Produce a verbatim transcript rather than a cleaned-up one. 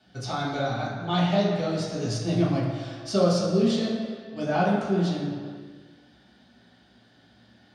the time, but I, my head goes to this thing. I'm like, so a solution without inclusion